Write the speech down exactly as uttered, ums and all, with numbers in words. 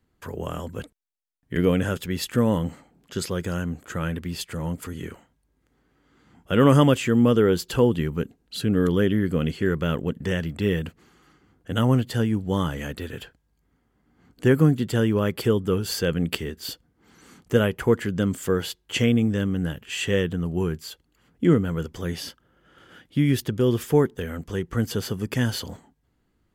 for a while, but you're going to have to be strong, just like I'm trying to be strong for you. I don't know how much your mother has told you, but sooner or later you're going to hear about what Daddy did, and I want to tell you why I did it. They're going to tell you I killed those seven kids, that I tortured them first, chaining them in that shed in the woods. You remember the place. You used to build a fort there and play Princess of the Castle.